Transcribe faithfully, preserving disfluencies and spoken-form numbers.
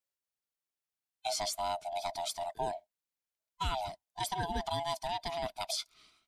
Είσαστε έτοιμοι για το ιστορικό? Άλλα, ώστε να δούμε τριάντα δευτερόλεπτα για να κάψει.